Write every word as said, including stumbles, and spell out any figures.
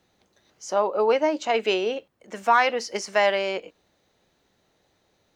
So with H I V, the virus is very